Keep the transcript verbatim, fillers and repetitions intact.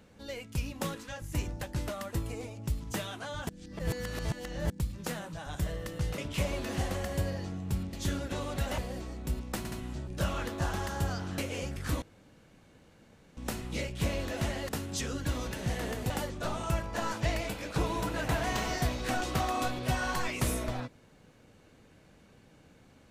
लेकी मौज रस्सी तक दौड़ के जाना है, जाना है। खेल है, जुनून है, दौड़ता एक खून। ये खेल है, जुनून है, दौड़ता एक खून है। Come on guys!